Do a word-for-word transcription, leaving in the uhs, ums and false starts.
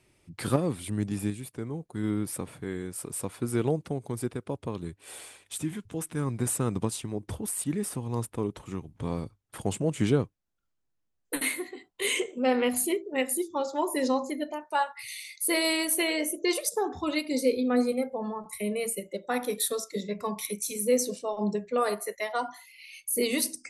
Grave, je me disais justement que ça fait, ça, ça faisait longtemps qu'on ne s'était pas parlé. Je t'ai vu poster un dessin de bâtiment trop stylé sur l'Insta l'autre jour. Bah, franchement, tu gères. Ben merci, merci, franchement, c'est gentil de ta part. C'est, c'est, c'était juste un projet que j'ai imaginé pour m'entraîner. C'était pas quelque chose que je vais concrétiser sous forme de plan, et cetera. C'est juste